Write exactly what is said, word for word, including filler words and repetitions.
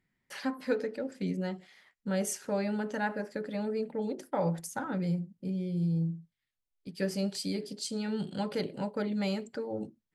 terapeuta que eu fiz, né? Mas foi uma terapeuta que eu criei um vínculo muito forte, sabe? E, e que eu sentia que tinha um, aquele- um acolhimento